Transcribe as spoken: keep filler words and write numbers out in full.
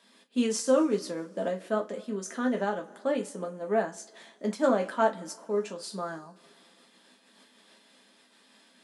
He is so reserved that I felt that he was kind of out of place among the rest, until I caught his cordial smile.